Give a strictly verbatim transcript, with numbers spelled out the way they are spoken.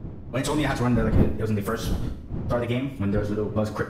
When it's only I had to run the, like, it was when they first started the game, when there was little bugs